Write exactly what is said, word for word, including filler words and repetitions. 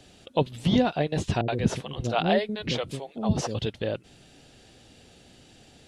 ob wir eines Tages von unserer eigenen Schöpfung ausgerottet werden.